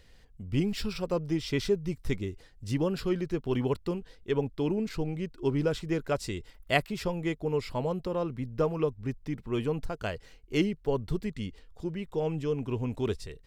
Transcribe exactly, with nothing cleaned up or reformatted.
বিংশ শতাব্দীর শেষের দিক থেকে, জীবনশৈলীতে পরিবর্তন এবং তরুণ সঙ্গীত অভিলাষীদের কাছে একই সঙ্গে কোনও সমান্তরাল বিদ্যামূলক বৃত্তির প্রয়োজন থাকায়, এই পদ্ধতিটি খুবই কম জন গ্রহণ করেছে।